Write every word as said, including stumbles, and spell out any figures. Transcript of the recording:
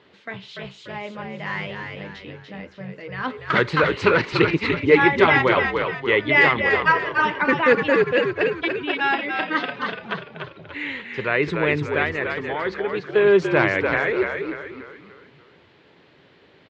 fresh yesterday, Monday, no, no, it's Wednesday now. No, today, today, yeah, you've done well, well, yeah, you've yeah, done yeah, well. I'm back in Today's, Today's Wednesday, Wednesday, now tomorrow's going to be Thursday, okay? okay?